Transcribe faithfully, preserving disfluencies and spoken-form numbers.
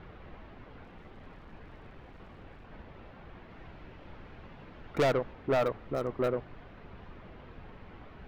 Claro, claro, claro, claro.